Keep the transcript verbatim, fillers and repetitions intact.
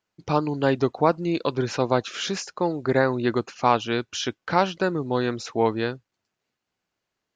panu najdokładniej odrysować wszystką grę jego twarzy przy każdem mojem słowie.